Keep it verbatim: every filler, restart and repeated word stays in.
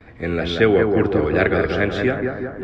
En la seva curta o llarga docència,